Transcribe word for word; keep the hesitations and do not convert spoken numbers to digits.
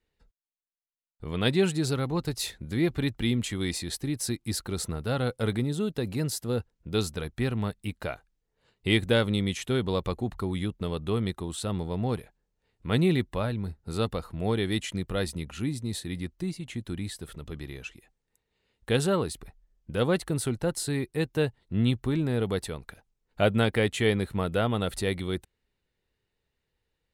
В надежде заработать, две предприимчивые сестрицы из Краснодара организуют агентство «Доздроперма и К». Их давней мечтой была покупка уютного домика у самого моря. Манили пальмы, запах моря, вечный праздник жизни среди тысячи туристов на побережье. Казалось бы, давать консультации — это не пыльная работенка. Однако отчаянных мадам она втягивает